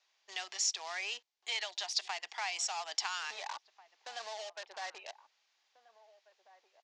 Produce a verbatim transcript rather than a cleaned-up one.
know the story, it'll justify the price all the time. Yeah. Then they're more open to the idea.